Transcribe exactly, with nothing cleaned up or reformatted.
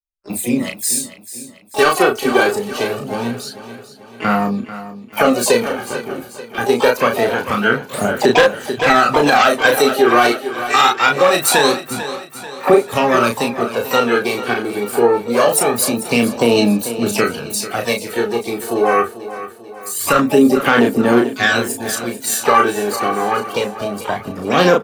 Phoenix. They also have two guys in Jalen Williams. Um, from the same Thunder. I think that's my favorite Thunder uh, tidbit. Uh, but no, I, I think you're right. Uh, I'm going to quick call on, I think, with the Thunder game kind of moving forward. We also have seen Cam Payne's resurgence. I think if you're looking for something to kind of note as this week started and has gone on, Cam Payne's back in the lineup.